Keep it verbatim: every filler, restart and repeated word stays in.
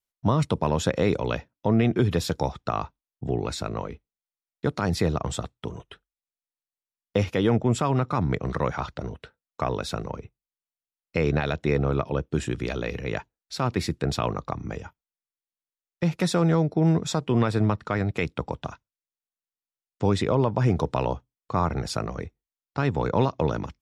Maastopalo se ei ole, on niin yhdessä kohtaa, Vulle sanoi. Jotain siellä on sattunut. Ehkä jonkun saunakammi on roihahtanut, Kalle sanoi. Ei näillä tienoilla ole pysyviä leirejä, saati sitten saunakammeja. Ehkä se on jonkun satunnaisen matkaajan keittokota. Voisi olla vahinkopalo, Kaarne sanoi, tai voi olla olematta.